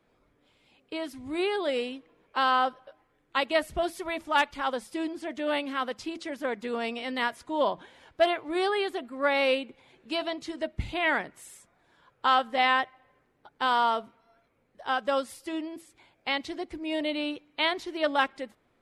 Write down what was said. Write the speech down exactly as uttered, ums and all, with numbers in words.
is really, uh, I guess, supposed to reflect how the students are doing, how the teachers are doing in that school. But it really is a grade given to the parents of that, uh, uh, those students, and to the community, and to the elected